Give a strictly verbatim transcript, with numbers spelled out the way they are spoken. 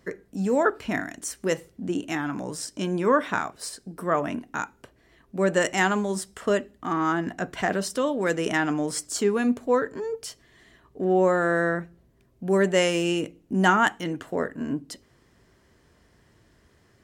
your parents with the animals in your house growing up? Were the animals put on a pedestal? Were the animals too important? Or were they not important?